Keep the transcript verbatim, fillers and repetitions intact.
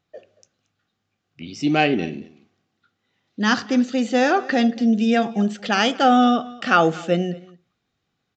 Wie Sie meinen. Nach dem Friseur könnten wir uns Kleider kaufen.